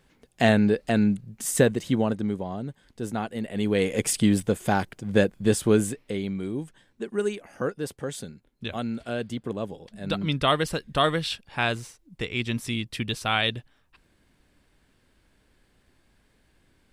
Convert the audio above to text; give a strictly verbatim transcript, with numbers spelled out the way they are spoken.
and and said that he wanted to move on does not in any way excuse the fact that this was a move that really hurt this person yeah. on a deeper level. And I mean, Darvish Darvish has the agency to decide